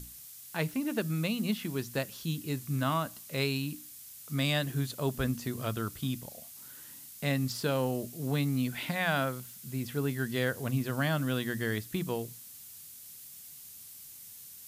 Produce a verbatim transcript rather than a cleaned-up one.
I think that the main issue is that he is not a man who's open to other people. And so when you have these really gregarious, when he's around really gregarious people,